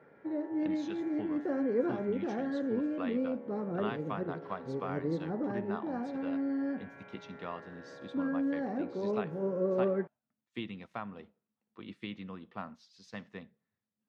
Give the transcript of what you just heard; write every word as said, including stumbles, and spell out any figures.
and it's just full of, full of nutrients, full of flavour, and I find that quite inspiring. So putting that onto the into the kitchen garden is, is one of my favourite things. It's like, it's like feeding a family, but you're feeding all your plants. It's the same thing.